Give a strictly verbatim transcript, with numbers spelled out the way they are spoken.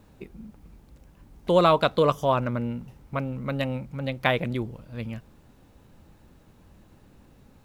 ตัวเรากับตัวละครนะมันมันมันยังมันยังไกลกันอยู่อะไรเงี้ย